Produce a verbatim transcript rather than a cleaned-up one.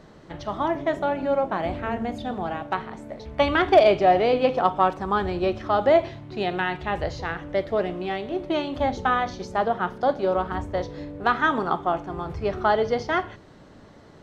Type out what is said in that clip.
چهار هزار یورو برای هر متر مربع هستش. قیمت اجاره یک آپارتمان یک خوابه توی مرکز شهر به طور میانگین توی این کشور ششصد و هفتاد یورو هستش و همون آپارتمان توی خارج شهر